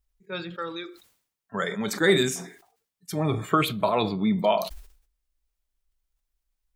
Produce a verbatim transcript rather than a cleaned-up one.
Cozy for a loop. Right. And what's great is it's one of the first bottles we bought.